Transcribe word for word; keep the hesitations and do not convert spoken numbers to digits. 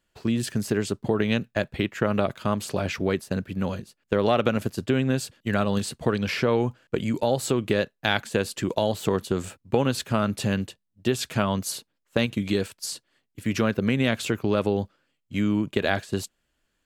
please consider supporting it at patreon.com slash white centipede noise. There are a lot of benefits of doing this. You're not only supporting the show, but you also get access to all sorts of bonus content, discounts, thank you gifts. If you join at the Maniac Circle level, you get access